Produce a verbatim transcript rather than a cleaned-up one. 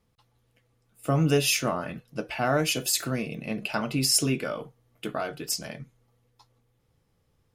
From this shrine, the parish of Skryne in County Sligo derived its name.